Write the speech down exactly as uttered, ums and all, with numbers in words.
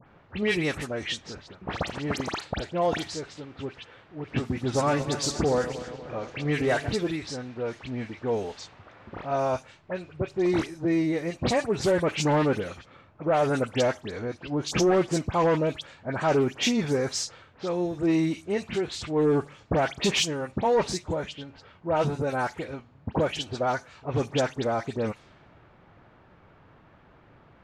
community information systems, community technology systems, which, which would be designed to support uh, community activities and uh, community goals. Uh, and but the the intent was very much normative rather than objective. It was towards empowerment and how to achieve this. So the interests were practitioner and policy questions rather than ac questions of, ac of objective academic.